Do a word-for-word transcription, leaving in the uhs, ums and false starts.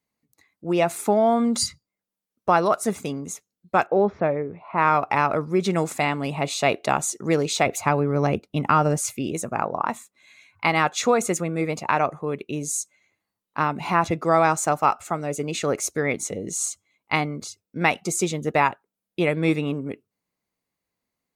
We are formed by lots of things, but also how our original family has shaped us really shapes how we relate in other spheres of our life. And our choice as we move into adulthood is um, how to grow ourselves up from those initial experiences and make decisions about, you know, moving in